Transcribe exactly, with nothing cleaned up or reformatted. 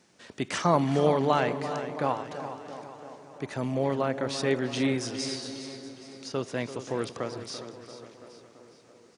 Become more like God. Become more like our Savior Jesus. So thankful for His presence.